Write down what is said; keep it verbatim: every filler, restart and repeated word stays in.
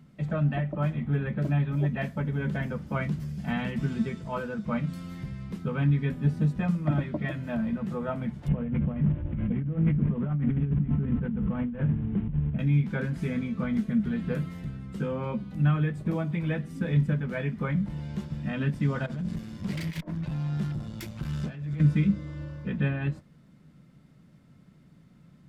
Based on that coin, it will recognize only that particular kind of coin and it will reject all other coins. So when you get this system, uh, you can uh, you know program it for any coin. But you don't need to program it, you just need to insert the coin there. Any currency, any coin you can place there. So now let's do one thing. Let's uh, insert a valid coin and let's see what happens. As you can see, it has